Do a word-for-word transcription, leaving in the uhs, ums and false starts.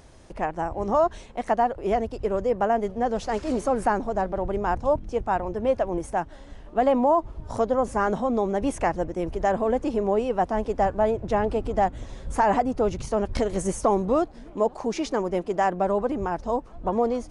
کردن. اونها اینقدر یعنی که اراده بلند نداشتن که مثال زنها در برابر مردها تیر پرونده میتوانستن، ولی ما خود را زنها نامنویس کرده بودیم که در حالت حمایت وطن که در جنگی که در سرحد تاجیکستان و قرقیزستان بود، ما کوشش نمودیم که در برابر مردها به ما نیز